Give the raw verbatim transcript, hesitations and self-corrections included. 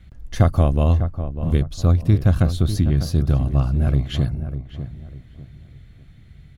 چکاوا، وبسایت تخصصی صدا و نریشن.